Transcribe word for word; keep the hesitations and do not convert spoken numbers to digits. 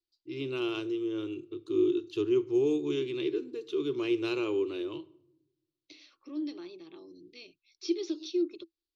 이나 아니면 그 조류 보호구역이나 이런 데 쪽에 많이 날아오나요? 그런 데 많이 날아오는데 집에서 키우기도